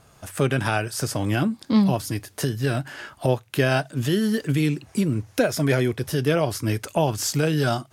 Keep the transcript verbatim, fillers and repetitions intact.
för den här säsongen, mm. avsnitt tio. Och eh, vi vill inte, som vi har gjort i tidigare avsnitt, avslöja